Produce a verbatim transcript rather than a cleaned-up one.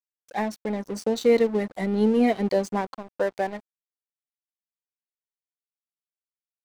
aspirin is associated with anemia and does not confer benefit.